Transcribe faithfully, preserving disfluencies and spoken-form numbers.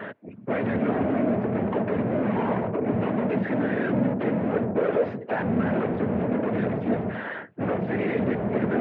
Vaya, no. Es que no puedo estar mal. No sé, de acuerdo.